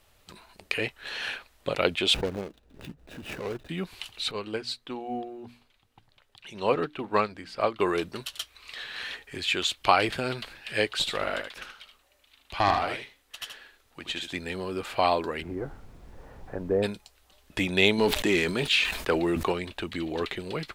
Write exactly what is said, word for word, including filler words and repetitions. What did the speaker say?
Okay, but I just want to show it to you. So let's do, in order to run this algorithm, it's just Python extract py, which is the name of the file right here, and then the name of the image that we're going to be working with,